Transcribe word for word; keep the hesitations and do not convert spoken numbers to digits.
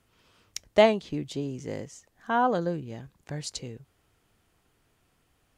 Thank you, Jesus. Hallelujah. Verse two.